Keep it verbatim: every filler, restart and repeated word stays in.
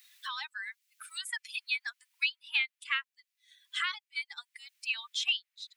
However, the crew's opinion of the green hand captain had been a good deal changed.